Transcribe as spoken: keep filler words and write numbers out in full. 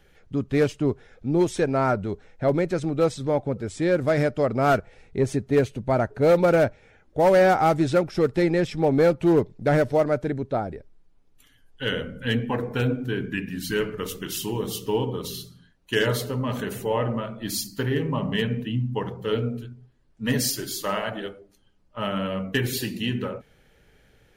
do texto no Senado. Realmente as mudanças vão acontecer, vai retornar esse texto para a Câmara. Qual é a visão que o senhor tem neste momento da reforma tributária? É, é importante de dizer para as pessoas todas que esta é uma reforma extremamente importante, necessária, uh, perseguida.